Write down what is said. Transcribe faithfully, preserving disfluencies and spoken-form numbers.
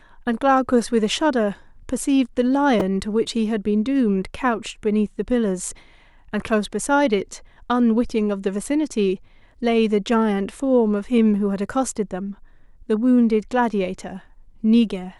and Glaucus with a shudder perceived the lion to which he had been doomed couched beneath the pillars, and close beside it, unwitting of the vicinity, lay the giant form of him who had accosted them, the wounded gladiator, Niger.